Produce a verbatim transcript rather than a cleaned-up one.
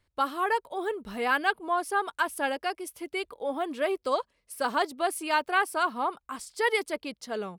पहाड़क ओहन भयानक मौसम आ सड़कक स्थितिक ओहन रहितो सहज बस यात्रासँ हम आश्चर्यचकित छलहुँ!